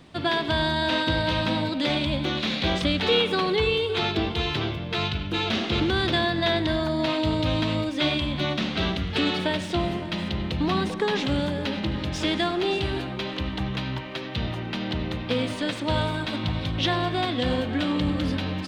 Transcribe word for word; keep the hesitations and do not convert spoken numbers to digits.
Bavarder, ces petits ennuis me donnent la nausée. De toute façon, moi ce que je veux, c'est dormir. Et ce soir, j'avais le blues.